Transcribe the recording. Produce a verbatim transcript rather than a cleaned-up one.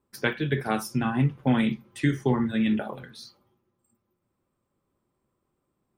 expected to cost nine point two four million dollars.